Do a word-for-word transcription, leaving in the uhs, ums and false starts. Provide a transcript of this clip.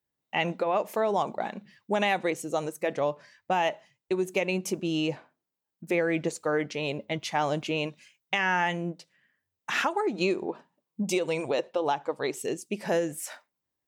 and go out for a long run when I have races on the schedule. But it was getting to be very discouraging and challenging. And how are you dealing with the lack of races? Because